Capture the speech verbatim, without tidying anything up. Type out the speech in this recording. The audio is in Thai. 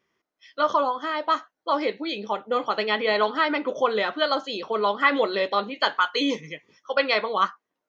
แล้วเขาร้องไห้เปล่า? เราเห็นผู้หญิงขอ โดนขอแต่งงานทีไรร้องไห้แม่งทุกคนเลยอะ เพื่อนเรา สี่ คนร้องไห้หมดเลยตอนที่จัดปาร์ตี อย่างเงี้ย เขาเป็นไงบ้างวะ?